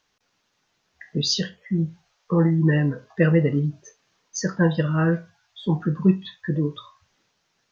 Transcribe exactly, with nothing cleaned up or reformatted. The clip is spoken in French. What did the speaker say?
Le circuit en lui-même permet d'aller vite, certains virages sont plus bruts que d'autres.